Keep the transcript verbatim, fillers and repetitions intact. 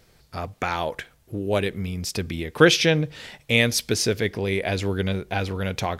about what it means to be a Christian, and specifically as we're gonna as we're gonna talk